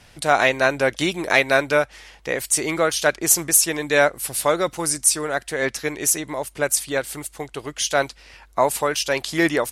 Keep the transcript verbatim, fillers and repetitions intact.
untereinander, gegeneinander. Der F C Ingolstadt ist ein bisschen in der Verfolgerposition aktuell drin, ist eben auf Platz vier, hat fünf Punkte Rückstand auf Holstein Kiel, die auf